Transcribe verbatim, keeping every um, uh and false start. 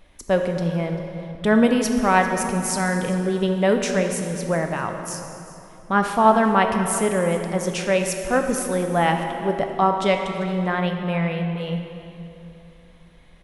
spoken to him, Dermody's pride was concerned in leaving no trace of his whereabouts. My father might consider it as a trace purposely left with the object of reuniting Mary and me.